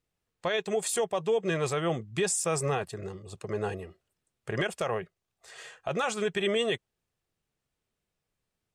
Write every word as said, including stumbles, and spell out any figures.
Поэтому все подобное назовем бессознательным запоминанием. Пример второй. Однажды на перемене